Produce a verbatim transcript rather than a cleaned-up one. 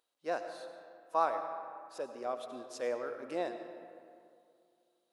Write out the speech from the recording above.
"Yes, fire," said the obstinate sailor again.